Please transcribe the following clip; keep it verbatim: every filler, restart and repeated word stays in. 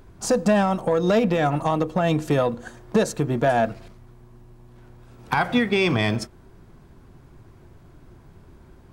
Sit down or lay down on the playing field. This could be bad. After your game ends,